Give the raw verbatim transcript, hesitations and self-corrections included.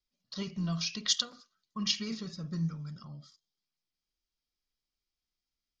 treten noch Stickstoff- und Schwefelverbindungen auf.